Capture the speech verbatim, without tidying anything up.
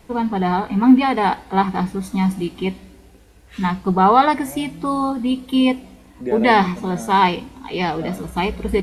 Itu kan padahal emang dia ada lah kasusnya sedikit. Nah, kebawalah ke situ dikit. Udah selesai. Ya, udah selesai terus